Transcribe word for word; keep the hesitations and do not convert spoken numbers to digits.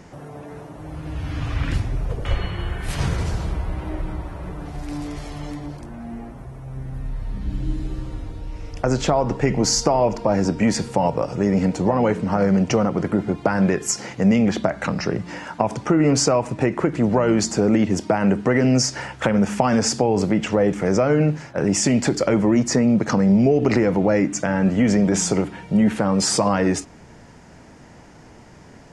As a child, the pig was starved by his abusive father, leading him to run away from home and join up with a group of bandits in the English backcountry. After proving himself, the pig quickly rose to lead his band of brigands, claiming the finest spoils of each raid for his own. He soon took to overeating, becoming morbidly overweight and using this sort of newfound size